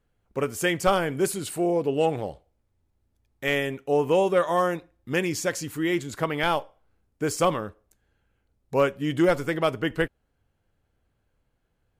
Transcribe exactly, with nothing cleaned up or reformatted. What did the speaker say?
But at the same time, this is for the long haul. And although there aren't many sexy free agents coming out this summer, but you do have to think about the big picture.